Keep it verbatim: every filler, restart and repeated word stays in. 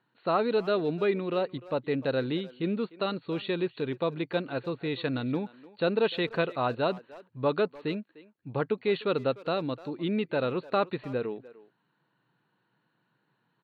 ಸಾವಿರದ ಒಂಬೈನೂರ ಇಪ್ಪತ್ತೆಂಟರಲ್ಲಿ ಹಿಂದೂಸ್ತಾನ್ ಸೋಷಿಯಲಿಸ್ಟ್ ರಿಪಬ್ಲಿಕನ್ ಅಸೋಸಿಯೇಷನ್ ಅನ್ನು ಚಂದ್ರಶೇಖರ್ ಆಜಾದ್, ಭಗತ್ ಸಿಂಗ್, ಭಟುಕೇಶ್ವರ್ ದತ್ತ ಮತ್ತು ಇನ್ನಿತರರು ಸ್ಥಾಪಿಸಿದರು.